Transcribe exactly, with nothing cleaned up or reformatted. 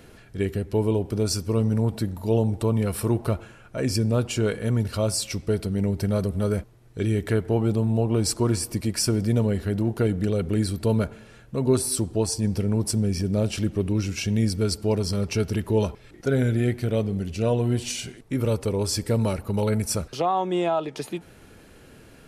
Rijeka je povela u pedeset prvoj minuti golom Tonija Fruka, a izjednačio je Emin Hasić u petoj minuti nadoknade. Rijeka je pobjedom mogla iskoristiti kikseve Dinama i Hajduka i bila je blizu tome, no gosti su u posljednjim trenucima izjednačili produživši niz bez poraza na četiri kola. Trener Rijeke Radomir Đalović i vratar Osijeka Marko Malenica. Žao mi je, ali čestit...